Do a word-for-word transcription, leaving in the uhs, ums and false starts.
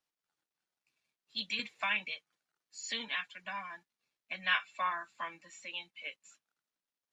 He did find it, soon after dawn, and not far from the sand-pits.